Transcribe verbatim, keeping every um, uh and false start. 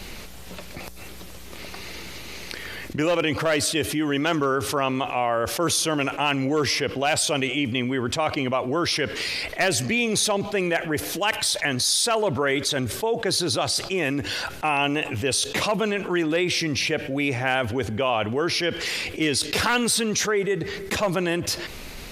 Beloved in Christ, if you remember from our first sermon on worship last Sunday evening, we were talking about worship as being something that reflects and celebrates and focuses us in on this covenant relationship we have with God. Worship is concentrated covenant